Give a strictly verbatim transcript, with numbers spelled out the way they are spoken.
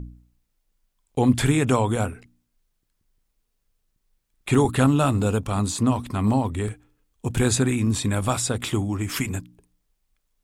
Om tre dagar. Kråkan landade på hans nakna mage och pressade in sina vassa klor i skinnet.